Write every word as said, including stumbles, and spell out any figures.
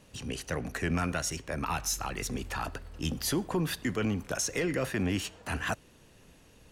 Ich mich darum kümmern, dass ich beim Arzt alles mit habe. In Zukunft übernimmt das Elga für mich, dann hat